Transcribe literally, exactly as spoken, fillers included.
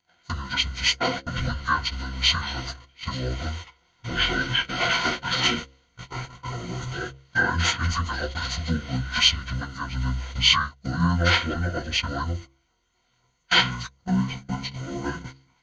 and you just, just start on the weekends and then you see how, see what happens. If anything can happen in football, but you just see the weekends and then we'll see. But yeah, no, why not? I don't see why not.